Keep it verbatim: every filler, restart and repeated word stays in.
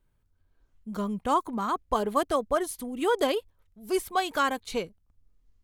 ગંગટોકમાં પર્વતો પર સૂર્યોદય વિસ્મયકારક છે.